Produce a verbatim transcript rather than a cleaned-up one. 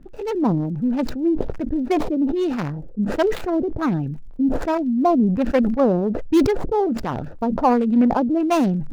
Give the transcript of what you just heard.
How can a man who has reached the position he has in so short a time, in so many different worlds, be disposed of by calling him an ugly name?